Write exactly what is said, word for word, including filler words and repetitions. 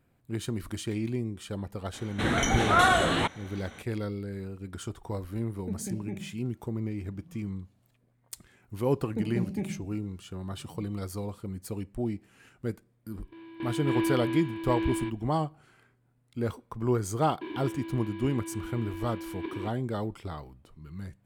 יש שם מפגשי הילינג שהמטרה שלהם היא ולהקל על רגשות כואבים ועומסים רגשיים מכל מיני היבטים. ועוד תרגילים ותקשורים שממש יכולים לעזור לכם ליצור ריפוי. באמת, מה שאני רוצה להגיד, תואר פלוס הוא דוגמה, קבלו עזרה, אל תתמודדו עם עצמכם לבד, for crying out loud, באמת.